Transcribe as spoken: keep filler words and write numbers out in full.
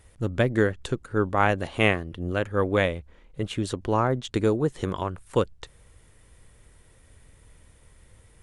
The beggar took her by the hand and led her away, and she was obliged to go with him on foot.